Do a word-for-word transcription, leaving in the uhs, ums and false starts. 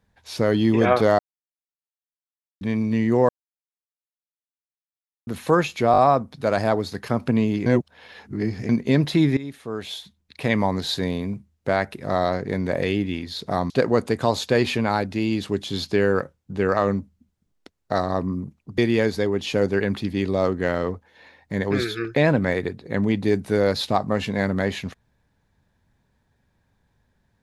So you yeah. would, uh, in New York, the first job that I had was the company, and M T V first came on the scene back uh, in the eighties. Um, what they call station I Ds, which is their their own um, videos. They would show their M T V logo, and it was mm-hmm. animated. And we did the stop motion animation.